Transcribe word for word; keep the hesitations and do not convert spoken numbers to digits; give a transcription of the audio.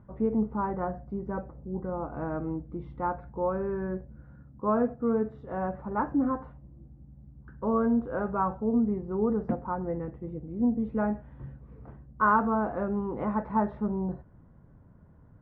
Auf jeden Fall, dass dieser Bruder ähm, die Stadt Gold, Goldbridge äh, verlassen hat. Und äh, warum, wieso, das erfahren wir natürlich in diesem Büchlein. Aber ähm, er hat halt schon